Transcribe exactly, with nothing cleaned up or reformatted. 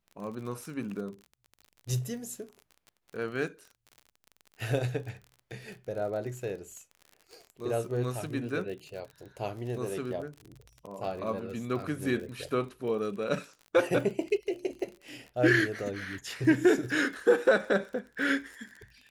Abi nasıl bildin? Ciddi misin? Evet. Beraberlik sayarız. Biraz Nasıl böyle nasıl tahmin bildin? ederek şey yaptım. Tahmin Nasıl ederek bildin? yaptım. Aa, Tarihler abi arası tahmin ederek yaptım. bin dokuz yüz yetmiş dört bu arada. Hangiye dalga geçiyorsun?